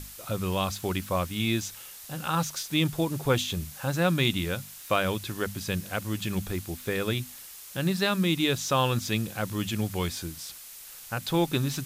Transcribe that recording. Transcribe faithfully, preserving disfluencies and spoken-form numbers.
over the last forty-five years and asks the important question, has our media failed to represent Aboriginal people fairly, and is our media silencing Aboriginal voices? Our talk in this